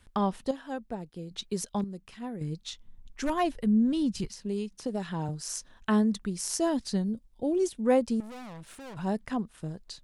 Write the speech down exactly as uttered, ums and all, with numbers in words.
After her baggage is on the carriage, drive immediately to the house and be certain all is ready there for her comfort.